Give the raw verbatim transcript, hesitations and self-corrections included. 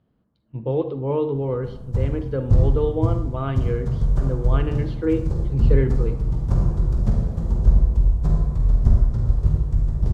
Both world wars damaged the Moldovan vineyards and the wine industry considerably.